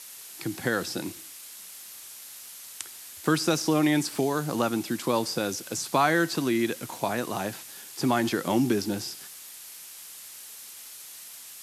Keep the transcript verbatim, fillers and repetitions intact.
comparison. First Thessalonians four, eleven through twelve says, aspire to lead a quiet life, to mind your own business,